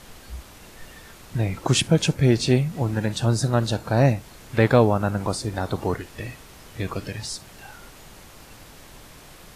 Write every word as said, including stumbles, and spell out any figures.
네, 구십팔 초 페이지. 오늘은 전승환 작가의 내가 원하는 것을 나도 모를 때 읽어드렸습니다.